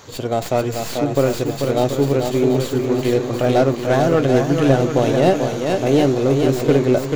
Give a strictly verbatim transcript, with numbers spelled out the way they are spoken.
வச்சிருக்கான் sorry super வச்சிருக்கான் super stream stream எல்லாரும் பிராண்டோட எபிலிட்டில அனுப்புவாங்க பையன் அந்த அளவுக்கு ரிஸ்க் எடுக்கல